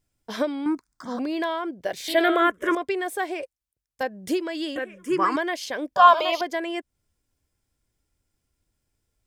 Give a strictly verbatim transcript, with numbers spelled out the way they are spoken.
अहं कृमीणां दर्शनमात्रमपि न सहे, तद्धि मयि वमनशङ्कामेव जनयति।